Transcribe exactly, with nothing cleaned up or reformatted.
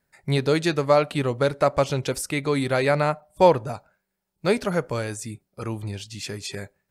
Nie dojdzie do walki Roberta Parzęczewskiego i Ryana Forda. No i trochę poezji również dzisiaj się